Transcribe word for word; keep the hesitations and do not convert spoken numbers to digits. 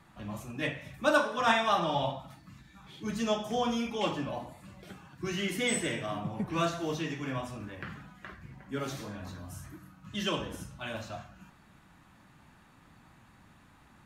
ってますんで、またここら辺はあのうちの公認コーチの藤井先生があの詳しく教えてくれますんで、よろしくお願いします。以上です。ありがとうございました。